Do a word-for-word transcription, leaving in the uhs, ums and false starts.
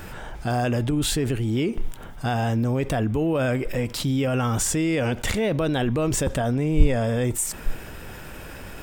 euh, le douze février. Euh, Noé Talbot euh, euh, qui a lancé un très bon album cette année euh,